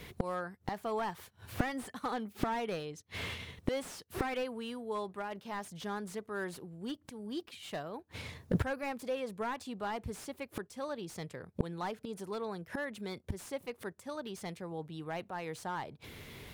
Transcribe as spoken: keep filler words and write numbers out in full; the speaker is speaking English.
or F O F, Friends on Fridays. This Friday, we will broadcast John Zipper's week-to-week show. The program today is brought to you by Pacific Fertility Center. When life needs a little encouragement, Pacific Fertility Center will be right by your side.